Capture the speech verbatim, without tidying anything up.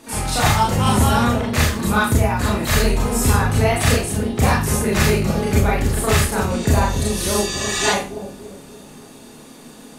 My style coming flavors, high class taste, we got to spit big. Live it right the first time, we got to do dope like